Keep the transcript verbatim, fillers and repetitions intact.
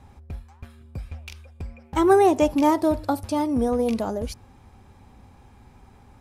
عملية هداك نادرت of ten million dollars.